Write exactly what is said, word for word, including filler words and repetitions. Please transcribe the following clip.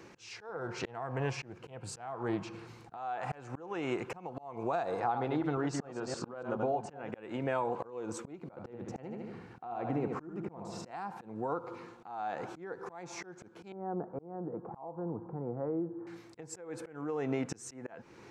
church and our ministry with Campus Outreach uh, has really come a long way. I mean, even recently, just read in the bulletin, I got an email earlier this week about David Tenney uh, getting approved to come on staff and work uh, here at Christ Church with Cam and at Calvin with Kenny Hayes. And so it's been really neat to see that.